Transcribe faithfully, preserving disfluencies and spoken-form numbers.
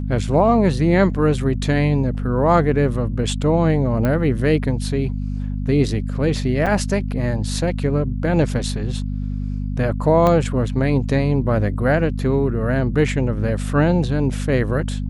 As long as the emperors retain the prerogative of bestowing on every vacancy these ecclesiastic and secular benefices, their cause was maintained by the gratitude or ambition of their friends and favorites,